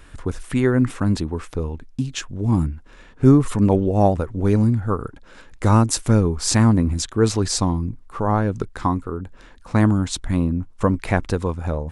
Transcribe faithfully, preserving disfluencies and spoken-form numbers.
with fear and frenzy were filled, each one who from the wall that wailing heard, God's foe sounding his grisly song, cry of the conquered, clamorous pain from captive of hell.